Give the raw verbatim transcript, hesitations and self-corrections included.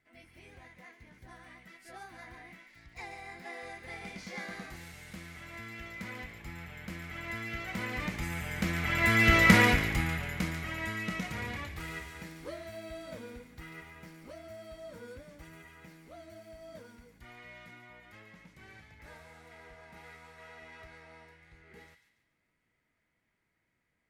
Me feel like I can fly so high. Elevation.